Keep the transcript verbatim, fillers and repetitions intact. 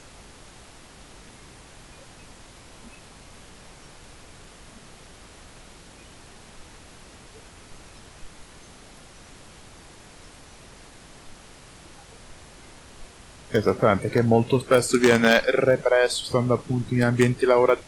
Esattamente, che molto spesso viene represso stando appunto in ambienti lavorativi